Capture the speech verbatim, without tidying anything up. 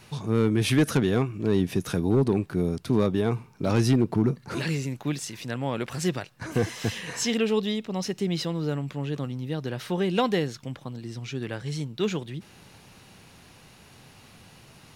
Euh, mais je vais très bien, il fait très beau, donc euh, tout va bien. La résine coule. La résine coule, c'est finalement le principal. Cyril, aujourd'hui, pendant cette émission, nous allons plonger dans l'univers de la forêt landaise, comprendre les enjeux de la résine d'aujourd'hui.